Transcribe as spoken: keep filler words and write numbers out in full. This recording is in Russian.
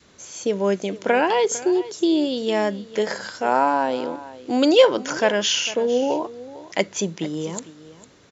Сегодня праздники, я отдыхаю. Мне вот хорошо. А тебе?